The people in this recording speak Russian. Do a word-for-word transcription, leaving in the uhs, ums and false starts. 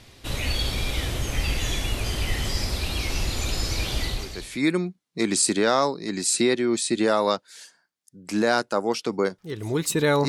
Это фильм или сериал, или серию сериала для того, чтобы... Или мультсериал.